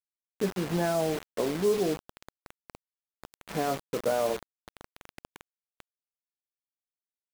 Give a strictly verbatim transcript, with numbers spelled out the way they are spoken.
This is now a little past about